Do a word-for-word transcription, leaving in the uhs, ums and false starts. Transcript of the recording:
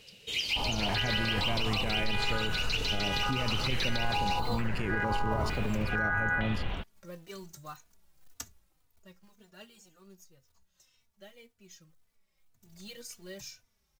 Uh, had the battery die, and so uh, he had to take them off and communicate with us for the last couple minutes without headphones. Пробел два. Так, мы придали зеленый цвет. Далее пишем dir slash